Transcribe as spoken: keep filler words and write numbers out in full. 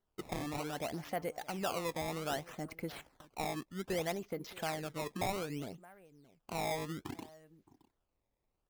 Um, I'm not, and I said it, I'm not a rebel anyway, I said, because um, you're doing anything to try and avoid marrying me. Um,